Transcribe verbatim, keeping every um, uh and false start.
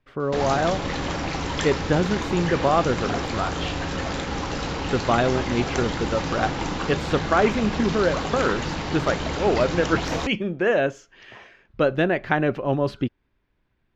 for a while, it doesn't seem to bother her as much. The violent nature of the Dothraki. It's surprising to her at first, just like, oh, I've never seen this. But then it kind of almost becomes